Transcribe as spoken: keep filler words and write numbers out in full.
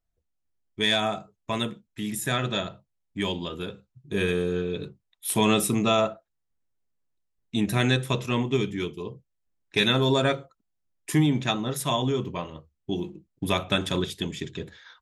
Veya bana bilgisayar da yolladı. Ee, sonrasında internet faturamı da ödüyordu. Genel olarak tüm imkanları sağlıyordu bana bu uzaktan çalıştığım şirket.